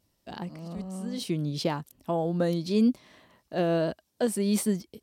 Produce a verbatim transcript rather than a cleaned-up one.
啊，去咨询一下。哦，我们已经呃二十一世纪